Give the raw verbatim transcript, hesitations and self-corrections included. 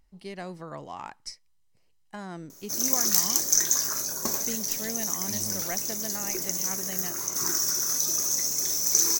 get over a lot. Um, if you are not being true and honest the rest of the night, then how do they know?